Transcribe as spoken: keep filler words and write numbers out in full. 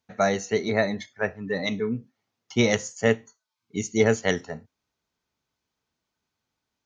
Weise eher entsprechende Endung "tsz" ist eher selten.